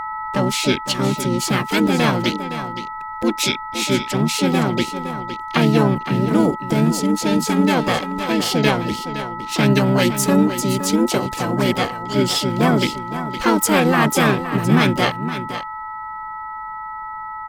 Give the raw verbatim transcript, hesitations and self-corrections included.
都是超级下饭的料理，不只是中式料理，爱用鱼露跟新鲜香料的泰式料理，善用味噌及清酒调味的日式料理，泡菜辣酱满满的